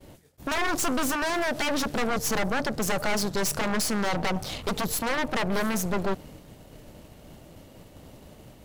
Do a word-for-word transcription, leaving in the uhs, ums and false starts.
На улице Безымянной также проводится работа по заказу ТСК «Мосэнерго». И тут снова проблема с БГУ.